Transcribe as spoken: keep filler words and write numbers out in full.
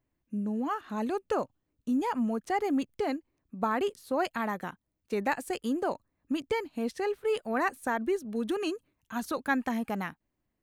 ᱱᱚᱶᱟ ᱦᱟᱞᱚᱛ ᱫᱚ ᱤᱧᱟᱹᱜ ᱢᱚᱪᱟᱨᱮ ᱢᱤᱫᱴᱟᱝ ᱵᱟᱹᱲᱤᱡ ᱥᱚᱭ ᱟᱲᱟᱜᱟ ᱪᱮᱫᱟᱜ ᱥᱮ ᱤᱧ ᱫᱚ ᱢᱤᱫᱴᱟᱝ ᱦᱮᱥᱮᱞ ᱯᱷᱨᱤ ᱚᱲᱟᱜ ᱥᱟᱨᱵᱷᱤᱥ ᱵᱩᱡᱩᱱᱤᱧ ᱟᱥᱚᱜ ᱠᱟᱱ ᱛᱟᱦᱮᱸ ᱠᱟᱱᱟ ᱾